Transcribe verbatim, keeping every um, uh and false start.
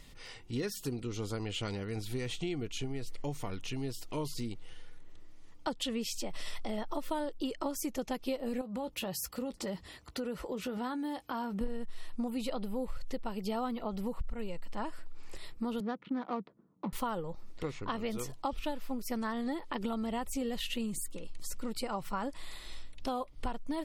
Jest w tym dużo zamieszania, więc wyjaśnijmy, czym jest O F A L, czym jest O S I. Oczywiście. O F A L i O S I to takie robocze skróty, których używamy, aby mówić o dwóch typach działań, o dwóch projektach. Może zacznę od O F A L-u, Proszę a bardzo. Więc Obszar Funkcjonalny Aglomeracji Leszczyńskiej, w skrócie O F A L. To partner,